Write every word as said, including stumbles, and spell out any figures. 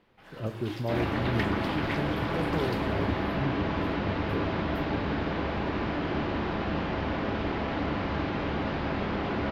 of this model community.